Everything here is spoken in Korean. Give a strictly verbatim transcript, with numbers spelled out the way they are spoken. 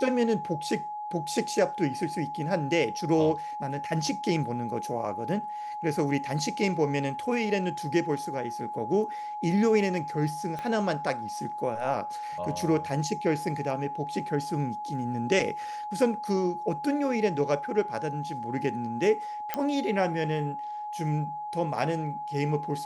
어쩌면은 복식 복식 시합도 있을 수 있긴 한데 주로 어, 나는 단식 게임 보는 거 좋아하거든. 그래서 우리 단식 게임 보면은 토요일에는 두 개 볼 수가 있을 거고 일요일에는 결승 하나만 딱 있을 거야. 그 주로 어, 단식 결승 그다음에 복식 결승 있긴 있는데 우선 그 어떤 요일에 너가 표를 받았는지 모르겠는데 평일이라면은 좀 더 많은 게임을 볼